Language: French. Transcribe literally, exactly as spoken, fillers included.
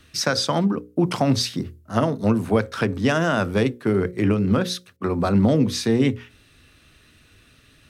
Ça semble outrancier. Hein, on le voit très bien avec euh, Elon Musk, globalement, où c'est